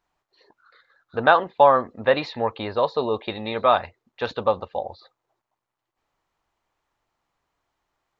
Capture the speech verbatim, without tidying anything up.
The mountain farm Veti Smorki is also located nearby, just above the falls.